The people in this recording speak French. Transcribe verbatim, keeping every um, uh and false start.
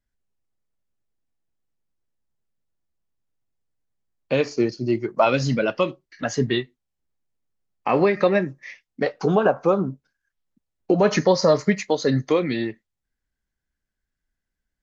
F, c'est le truc dégueu. Bah vas-y, bah la pomme, bah c'est B. Ah ouais, quand même. Mais pour moi, la pomme, au moins tu penses à un fruit, tu penses à une pomme et